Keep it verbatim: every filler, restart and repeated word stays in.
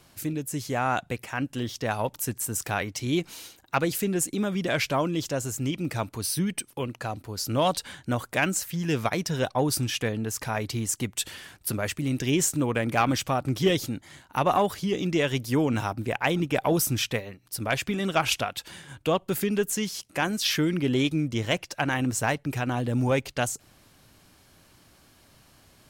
Findet sich ja bekanntlich der Hauptsitz des K I T. Aber ich finde es immer wieder erstaunlich, dass es neben Campus Süd und Campus Nord noch ganz viele weitere Außenstellen des K I Ts gibt. Zum Beispiel in Dresden oder in Garmisch-Partenkirchen. Aber auch hier in der Region haben wir einige Außenstellen, zum Beispiel in Rastatt. Dort befindet sich, ganz schön gelegen, direkt an einem Seitenkanal der Murg, das